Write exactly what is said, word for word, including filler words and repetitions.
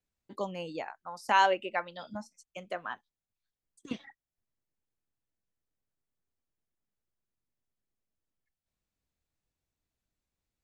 con ella, no sabe qué camino, no se siente mal. Sí,